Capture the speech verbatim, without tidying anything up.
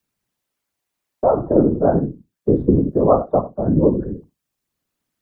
Tabii tabii ben kesinlikle WhatsApp'tan yollayayım.